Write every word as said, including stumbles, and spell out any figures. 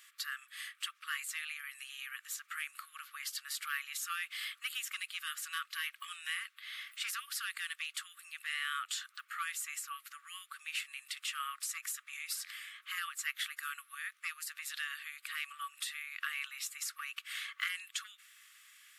um, took place earlier in the year at the Supreme Court of Western Australia. So Nikki's going to give us an update on that. She's also going to be talking about the process of the Royal Commission into Child Sex Abuse, how it's actually going to work. There was a visitor who came along to A L S this week and talked